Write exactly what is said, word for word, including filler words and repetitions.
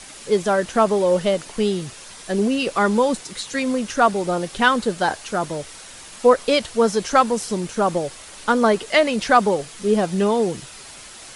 is our trouble, O head queen, and we are most extremely troubled on account of that trouble, for it was a troublesome trouble, unlike any trouble we have known.